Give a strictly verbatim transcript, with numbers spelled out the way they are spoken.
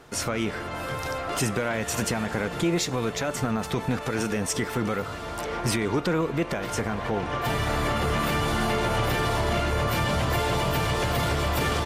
своїх. Ці збирається Тетяна Короткевич вилучатися на наступних президентських виборах. З її гутору Віталій Циганков.